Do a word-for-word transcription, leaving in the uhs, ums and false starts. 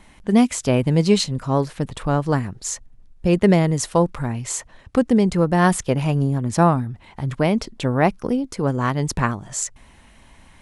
The next day the magician called for the twelve lamps, paid the man his full price, put them into a basket hanging on his arm, and went directly to Aladdin's palace.